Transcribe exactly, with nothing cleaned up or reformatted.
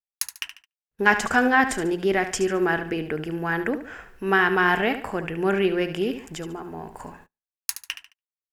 Ng'ato ka ng'ato nigi ratiro mar bedo gi mwandu ma mare kod moriwe gi jomamoko.